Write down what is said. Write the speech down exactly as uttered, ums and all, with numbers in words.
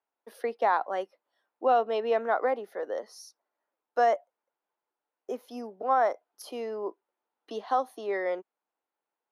freak out, like, well, maybe I'm not ready for this. But if you want to be healthier and